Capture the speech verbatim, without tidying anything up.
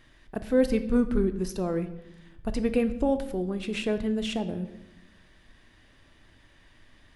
At first he pooh-poohed the story, but he became thoughtful when she showed him the shadow.